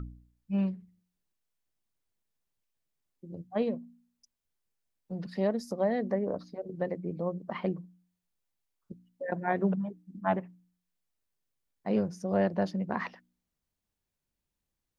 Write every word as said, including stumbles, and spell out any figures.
مم. ايوه، الخيار الصغير ده يبقى الخيار البلدي اللي هو بيبقى حلو. معلومة، عارف. ايوه الصغير ده عشان يبقى احلى.